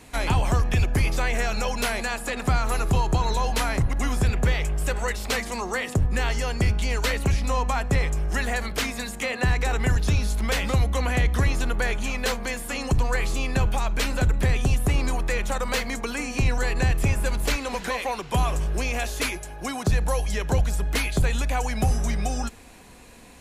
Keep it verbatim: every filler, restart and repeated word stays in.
I was hurt in the bitch, I ain't had no name. Now seventy-five hundred for a ball of low mine. We was in the back, separated snakes from the rest. Now a young nigga getting rest, what you know about that? Really having peas in the scat, now I got a mirror jeans to match. Remember grandma had greens in the back, you ain't never been seen with them racks. You ain't never pop beans out the pack, you ain't seen me with that. Try to make me believe you ain't rat nineteen seventeen on my back. From the bottom, we ain't have shit, we was just broke, yeah, broke as a bitch. Say look how we move, we move.